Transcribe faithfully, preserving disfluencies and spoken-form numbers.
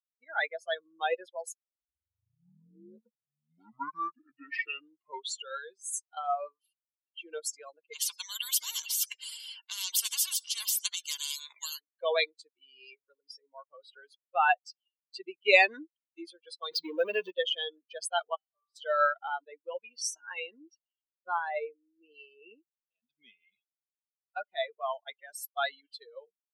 here, I guess I might as well see limited edition posters of Juno Steel in the case of the Murderous Mask. Um, so this is just the beginning. We're going to be releasing more posters, but to begin, these are just going to be limited edition, just that one poster. Um, they will be signed by me. And me. Okay, well, I guess by you two.